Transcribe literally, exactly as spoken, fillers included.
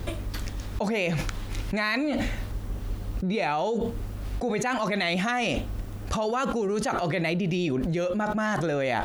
โอเคงั้นเดี๋ยวกูไปจ้างออร์แกไนซ์ให้เพราะว่ากูรู้จักออร์แกไนซ์ดีๆอยู่เยอะมากๆเลยอ่ะ